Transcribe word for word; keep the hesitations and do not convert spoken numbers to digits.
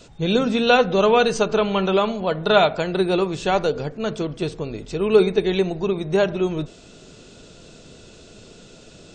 నెల్లూరు జిల్లా దొరవారి సత్రం మండలం వడ్ర కండ్రిగలో విషాద ఘటన చోటు చేసుకుంది. చెరువులో ఈతకెళ్లి ముగ్గురు విద్యార్థులు